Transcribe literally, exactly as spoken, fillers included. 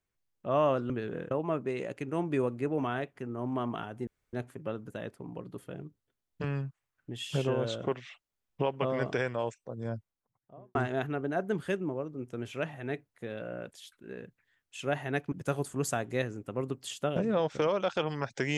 اه اللي هما بي... اكنهم بيوجبوا معاك ان هما قاعدين هناك في البلد بتاعتهم برضو، فاهم؟ امم. مش حلو، اشكر ربك ان انت اه هنا اصلا يعني. اه ما احنا بنقدم خدمة برضو، انت مش رايح هناك آه، تشت... مش رايح هناك بتاخد فلوس على الجاهز، انت برضو بتشتغل، ايوه، في فاهم؟ الاول والاخر هم محتاجين